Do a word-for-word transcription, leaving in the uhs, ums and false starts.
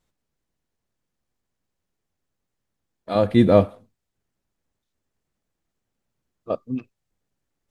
اه اكيد اه.